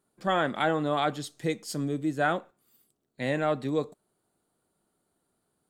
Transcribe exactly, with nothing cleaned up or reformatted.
Prime, I don't know. I'll just pick some movies out and I'll do a